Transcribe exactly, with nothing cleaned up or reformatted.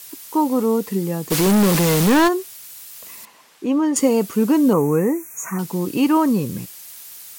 끝곡으로 들려드린 노래는 이문세의 붉은 노을 사구일오 님의